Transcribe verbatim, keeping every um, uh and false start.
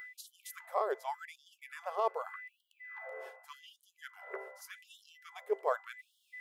The card's already hanging in the hopper. To open the compartment,